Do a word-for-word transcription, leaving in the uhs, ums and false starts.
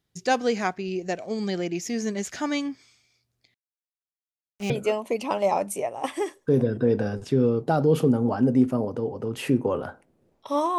doubly happy that only Lady Susan is coming. 已经非常了解了。对的，对的，就大多数能玩的地方我都我都去过了。哦。